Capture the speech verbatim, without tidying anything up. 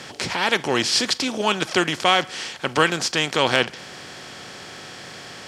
category, sixty-one to thirty-five, and Brendan Stanko had